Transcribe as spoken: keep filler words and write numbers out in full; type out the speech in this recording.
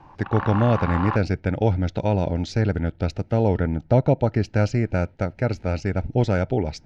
koko maata, niin miten sitten ohjelmistoala on selvinnyt tästä talouden takapakista ja siitä, että kärsitään siitä osaajapulasta?